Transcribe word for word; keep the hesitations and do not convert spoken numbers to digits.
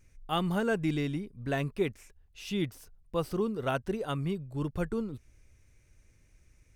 आम्हाला दिलेली blankets, sheets पसरून रात्री आम्ही गुरफटून